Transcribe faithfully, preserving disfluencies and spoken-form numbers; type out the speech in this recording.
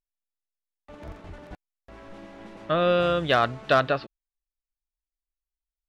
Ähm, ja, da das